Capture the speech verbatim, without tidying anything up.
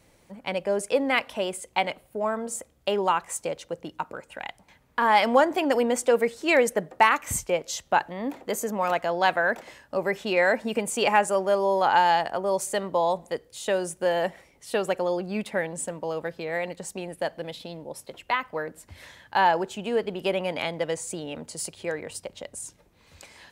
and it goes in that case and it forms a lock stitch with the upper thread. Uh, and one thing that we missed over here is the back stitch button. This is more like a lever over here. You can see it has a little, uh, a little symbol that shows the shows like a little U-turn symbol over here, and it just means that the machine will stitch backwards, uh, which you do at the beginning and end of a seam to secure your stitches.